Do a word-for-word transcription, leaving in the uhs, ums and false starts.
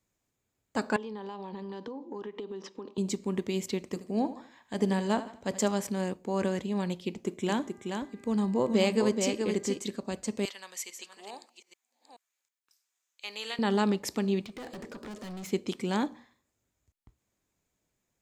தக்காளி நல்லா வணங்கினதும் ஒரு டேபிள் ஸ்பூன் இஞ்சி பூண்டு பேஸ்ட் எடுத்துக்குவோம். அது நல்லா பச்சை வாசனை போகிற வரையும் வணக்கி எடுத்துக்கலாம் எடுத்துக்கலாம் இப்போது நம்ம வேக வச்சு வேக எடுத்து வச்சுருக்க பச்சை பயிரை நம்ம சேர்த்திக்குவோம். எண்ணெயில் நல்லா மிக்ஸ் பண்ணி விட்டுட்டு அதுக்கப்புறம் தண்ணி சேர்த்திக்கலாம்.